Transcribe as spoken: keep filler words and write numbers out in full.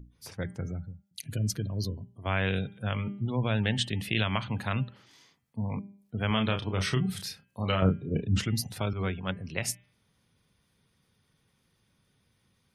Zweck der Sache. Ganz genau so. Weil ähm, nur weil ein Mensch den Fehler machen kann, wenn man darüber schimpft oder im schlimmsten Fall sogar jemand entlässt,